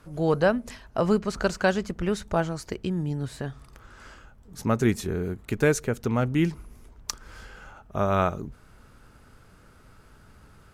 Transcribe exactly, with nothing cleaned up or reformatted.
года выпуска. Расскажите плюсы, пожалуйста, и минусы. Смотрите, китайский автомобиль... А,